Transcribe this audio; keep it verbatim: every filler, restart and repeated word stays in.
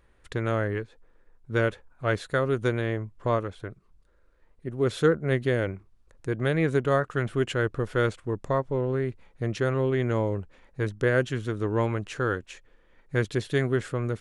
deny it, that I scouted the name Protestant. It was certain again that many of the doctrines which I professed were popularly and generally known as badges of the Roman Church, as distinguished from the